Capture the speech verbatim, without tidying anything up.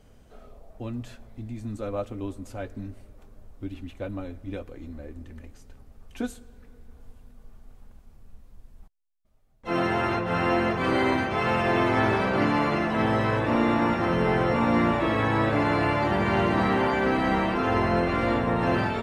Und in diesen salvatorlosen Zeiten würde ich mich gerne mal wieder bei Ihnen melden demnächst. Tschüss!